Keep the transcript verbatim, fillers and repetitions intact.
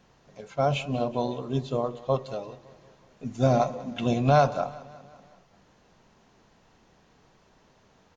a fashionable resort hotel, the Glenada.